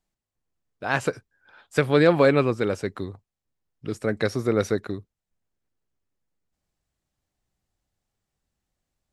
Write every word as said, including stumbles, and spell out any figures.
Ah, se, se ponían buenos los de la secu, los trancazos de la secu.